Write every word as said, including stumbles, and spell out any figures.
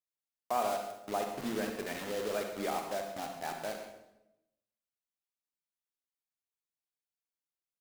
product like to be rented anyway. They like to be OpEx, not CapEx.